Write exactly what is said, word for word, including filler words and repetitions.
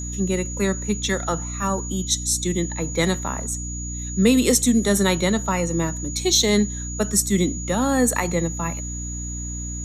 You can get a clear picture of how each student identifies. Maybe a student doesn't identify as a mathematician, but the student does identify